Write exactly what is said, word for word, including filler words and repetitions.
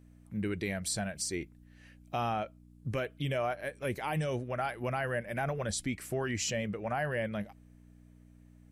into a damn Senate seat. Uh, but, you know, I, like I know when I when I ran, and I don't want to speak for you, Shane, but when I ran, like